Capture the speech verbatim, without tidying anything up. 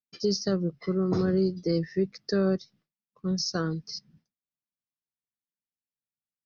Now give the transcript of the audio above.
cy'isabukuru muri The Victory Concert.